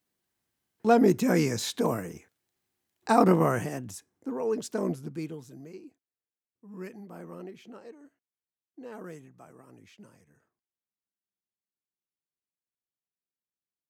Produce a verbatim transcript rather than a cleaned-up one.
Let me tell you a story. Out of Our Heads, The Rolling Stones, The Beatles, and Me. Written by Ronnie Schneider. Narrated by Ronnie Schneider.